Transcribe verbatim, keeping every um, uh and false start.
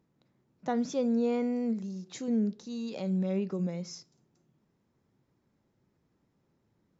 Tham Sien Yen Lee Choon Kee and Mary Gomes